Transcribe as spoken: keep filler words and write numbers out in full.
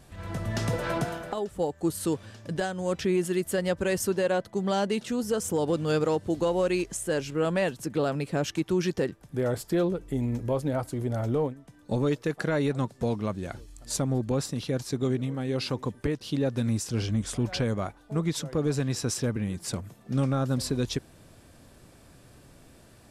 A u fokusu, dan uoči izricanja presude Ratku Mladiću za slobodnu Evropu govori Serge Bramerc, glavni haški tužitelj. Ovo je tek kraj jednog poglavlja. Samo u Bosni i Hercegovini ima još oko pet hiljada neistraženih slučajeva. Mnogi su povezani sa Srebrenicom, no nadam se da će